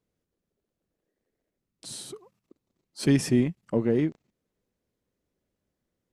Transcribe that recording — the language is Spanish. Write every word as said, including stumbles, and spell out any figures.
S- Sí, sí, ok.